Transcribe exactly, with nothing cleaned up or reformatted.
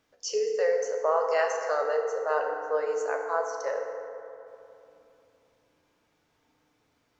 Two-thirds of all gas comments about employees are positive.